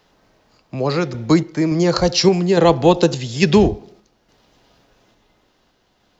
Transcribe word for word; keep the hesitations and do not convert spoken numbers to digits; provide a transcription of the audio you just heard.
может быть ты мне хочу мне работать в еду